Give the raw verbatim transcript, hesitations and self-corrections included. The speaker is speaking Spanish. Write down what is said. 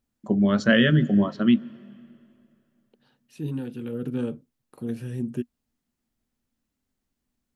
Como vas a ella, ni como vas a mí. Sí, no, yo la verdad, con esa gente,